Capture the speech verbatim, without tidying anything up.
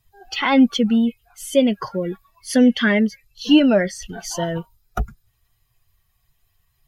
tend to be cynical, sometimes humorously so.